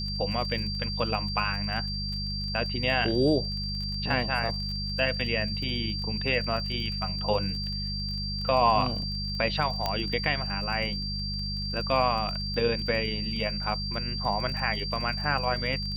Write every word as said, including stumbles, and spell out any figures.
ผมอะเป็นเป็นคนลำปางนะ แล้วทีเนี้ย โอ้ ใอืม ช่ ครับ ๆ ได้ไปเรียนที่กรุงเทพเนาะ ที่ฝั่งธน ก็อืม ไปเช่าหออยู่ใกล้ ๆ มหาลัย แล้วก็เดินไปเรียนครับ มัน หอมันห่างอยู่ประมาณ ห้าร้อย เมตร